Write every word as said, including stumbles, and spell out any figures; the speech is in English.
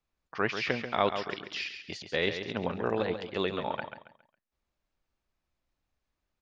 Christian Outreach is based in Wonder Lake, Illinois.